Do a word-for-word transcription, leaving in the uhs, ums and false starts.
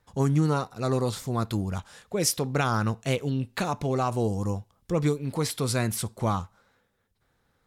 ognuna la loro sfumatura. Questo brano è un capolavoro, proprio in questo senso qua.